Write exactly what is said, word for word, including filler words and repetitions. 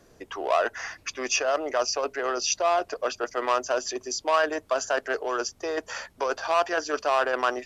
tuar. Kështu që nga sot për orës shtatë është performanca e Street Smile-it, pastaj për orës tetë bëhet hapja zyrtare